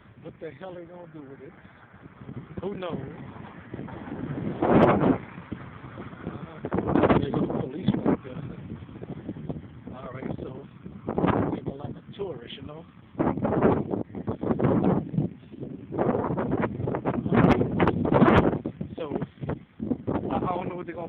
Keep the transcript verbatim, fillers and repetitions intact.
What the hell are they gonna do with it? Who knows? Uh, there's a police right there. Alright, so people like a tourist, you know. So I don't know what they're gonna